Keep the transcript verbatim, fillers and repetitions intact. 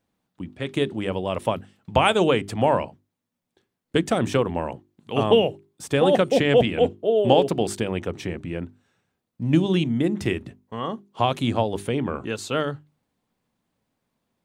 We pick it. We have a lot of fun. By the way, tomorrow, big time show tomorrow. Oh, um, Stanley oh, Cup champion, oh, oh, oh. multiple Stanley Cup champion, newly minted huh? Hockey Hall of Famer. Yes, sir.